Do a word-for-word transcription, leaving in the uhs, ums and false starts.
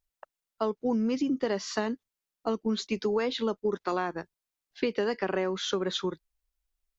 El punt més interessant el constitueix la portalada, feta de carreus sobresortint.